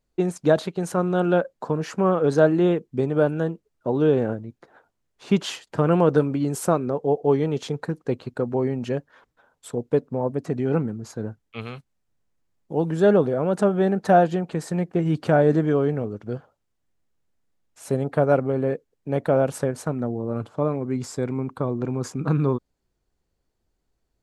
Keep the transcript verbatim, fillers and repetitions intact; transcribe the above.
ins- gerçek insanlarla konuşma özelliği beni benden alıyor yani. Hiç tanımadığım bir insanla o oyun için kırk dakika boyunca sohbet muhabbet ediyorum ya mesela. Hı hı. O güzel oluyor ama tabii benim tercihim kesinlikle hikayeli bir oyun olurdu. Senin kadar böyle ne kadar sevsem de Valorant falan o bilgisayarımın kaldırmasından dolayı.